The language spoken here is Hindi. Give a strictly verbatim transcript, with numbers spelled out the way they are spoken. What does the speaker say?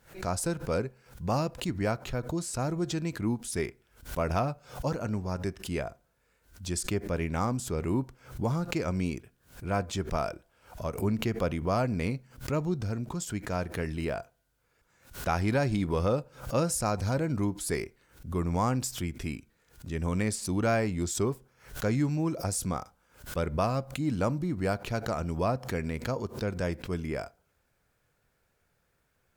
कासर पर बाब की व्याख्या को सार्वजनिक रूप से पढ़ा और अनुवादित किया, जिसके परिणाम स्वरूप वहां के अमीर, राज्यपाल और उनके परिवार ने प्रभु धर्म को स्वीकार कर लिया। ताहिरा ही वह असाधारण रूप से गुणवान स्त्री थी जिन्होंने सूरा यूसुफ कय्युमुल अस्मा पर बाब की लंबी व्याख्या का अनुवाद करने का उत्तरदायित्व लिया।